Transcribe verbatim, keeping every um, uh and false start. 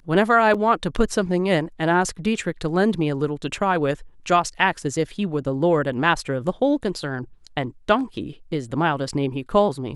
Whenever I want to put something in and ask Dietrich to lend me a little to try with, Jost acts as if he were the lord and master of the whole concern, and Donkey is the mildest name he calls me.